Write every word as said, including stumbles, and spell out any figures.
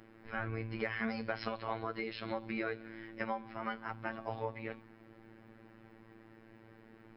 فرمایید دیگه همه بساط آماده شما بیاید، امام فرمان اول آقا بیاد.